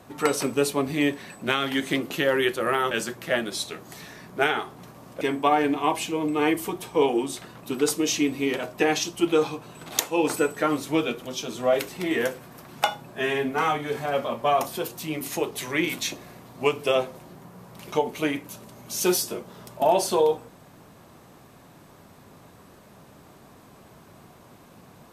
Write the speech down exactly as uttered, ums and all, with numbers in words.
Pressing this one here, now you can carry it around as a canister. Now you can buy an optional nine foot hose to this machine here, attach it to the hose that comes with it, which is right here, and now you have about fifteen foot reach with the complete system. Also,